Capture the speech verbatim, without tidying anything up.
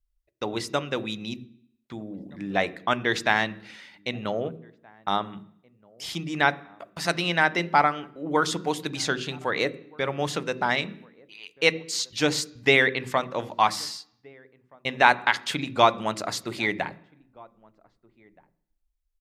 the wisdom that we need to like understand and know. Um, hindi nat sa tingin natin parang we're supposed to be searching for it, pero most of the time it's just there in front of us, and that actually God wants us to hear that.